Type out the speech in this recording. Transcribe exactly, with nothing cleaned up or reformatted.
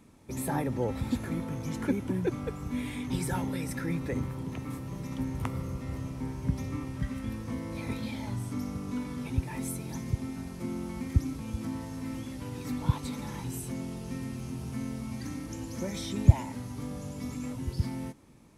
Excitable. He's creeping, he's creeping. He's always creeping. There he is. Can you guys see him? He's watching us. Where's she at?